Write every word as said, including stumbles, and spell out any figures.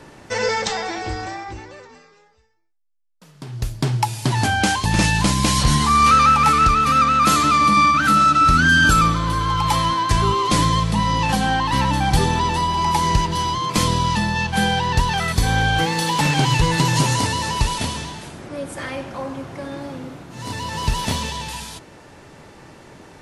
Ngày sai ôn như cơ